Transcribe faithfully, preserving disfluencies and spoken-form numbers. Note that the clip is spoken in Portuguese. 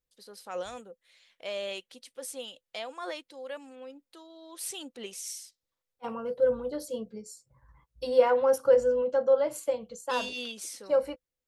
pessoas falando, é, que, tipo assim, é uma leitura muito simples. É uma leitura muito simples. E é umas coisas muito adolescentes, sabe? Que Isso. eu fico